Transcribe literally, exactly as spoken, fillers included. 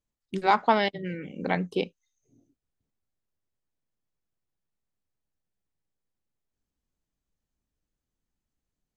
L'acqua non è un granché.